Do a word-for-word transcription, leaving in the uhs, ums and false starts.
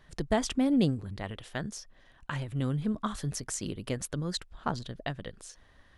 The best man in England at a defence, I have known him often succeed against the most positive evidence.